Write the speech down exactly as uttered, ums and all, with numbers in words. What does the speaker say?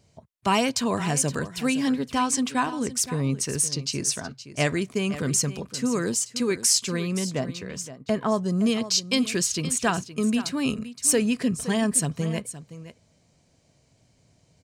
Viator has over three hundred thousand travel experiences to choose from. Everything from simple tours to extreme adventures, and all the niche, interesting stuff in between. So you can plan something that